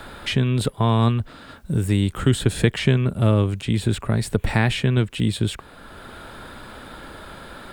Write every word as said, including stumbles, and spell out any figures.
on the crucifixion of Jesus Christ, the passion of Jesus Christ.